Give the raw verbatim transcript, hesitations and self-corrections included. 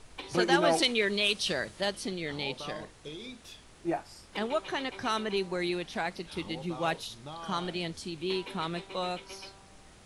So but, that was know, in your nature. That's in your nature. About eight. Yes. And what kind of comedy were you attracted to? Did you watch comedy on T V, comic books?